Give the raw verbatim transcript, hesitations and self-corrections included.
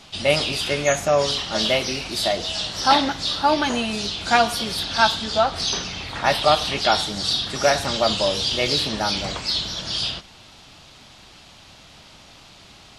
Deng is ten years old and David is eight. How, how many cousins have you got? I've got three cousins, two girls and one boy. They live in London.